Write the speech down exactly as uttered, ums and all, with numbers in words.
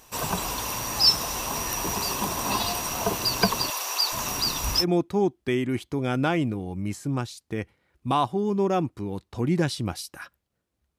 でも通っている人がないのを見すまして魔法のランプを取り出しました。